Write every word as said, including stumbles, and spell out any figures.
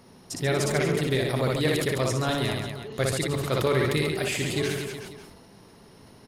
Я расскажу тебе об объекте познания, постигнув который, ты ощутишь